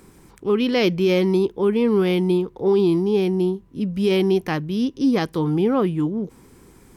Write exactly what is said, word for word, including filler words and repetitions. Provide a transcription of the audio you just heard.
orílẹ̀-èdè ẹni, orírun ẹni, ohun ìní ẹni, ibi ẹni tàbí ìyàtọ̀ mìíràn yòówù